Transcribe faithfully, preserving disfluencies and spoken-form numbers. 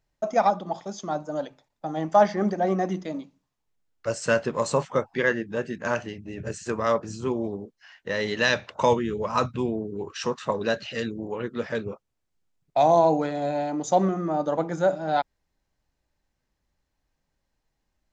دلوقتي عقده ما خلصش مع الزمالك، فما ينفعش يمضي لاي نادي تاني. بس هتبقى صفقة كبيرة للنادي الأهلي إن يبقى زيزو معاه. زيزو يعني لاعب قوي وعنده شوط فاولات حلو ورجله حلوة. اه، ومصمم ضربات جزاء